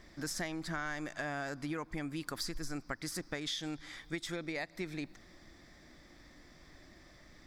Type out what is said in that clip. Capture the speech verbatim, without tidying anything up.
At the same time, uh, the European Week of Citizen Participation, which will be actively